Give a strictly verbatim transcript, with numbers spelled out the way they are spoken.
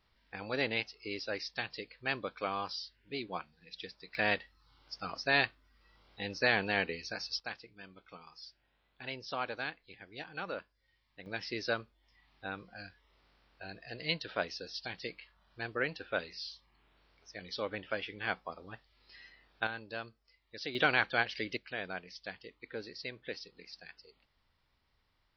and within it is a static member class v one. It's just declared, starts there, ends there, and there it is. That's a static member class. And inside of that you have yet another thing. This is um, um, a, an, an interface, a static member interface. That's the only sort of interface you can have, by the way. And um, you see, you don't have to actually declare that it's static because it's implicitly static.